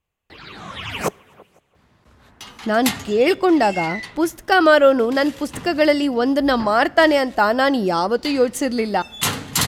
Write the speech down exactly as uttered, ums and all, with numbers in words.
ನಾನ್ ಕೇಳ್ಕೊಂಡಾಗ ಪುಸ್ತಕ ಮಾರೋನು ನನ್ ಪುಸ್ತಕಗಳಲ್ಲಿ ಒಂದನ್ನ ಮಾರ್ತಾನೆ ಅಂತ ನಾನ್ ಯಾವತ್ತೂ ಯೋಚ್ಸಿರ್ಲಿಲ್ಲ.